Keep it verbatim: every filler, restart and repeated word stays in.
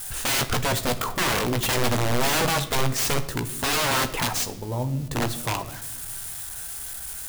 Fire produced a quarry which ended in the lad was being sent to a faraway castle belonging to his father.